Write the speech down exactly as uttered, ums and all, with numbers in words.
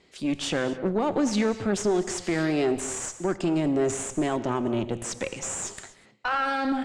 future. What was your personal experience working in this male-dominated space? Um,